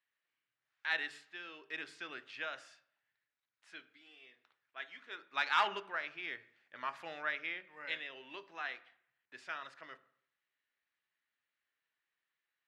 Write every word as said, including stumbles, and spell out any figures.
at it's still it'll still adjust to being like you could like I'll look right here and my phone right here, right. and it'll look like the sound is coming